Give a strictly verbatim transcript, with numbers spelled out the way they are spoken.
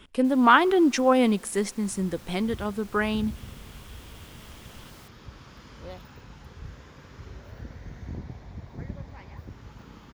Can the mind enjoy an existence independent of the brain?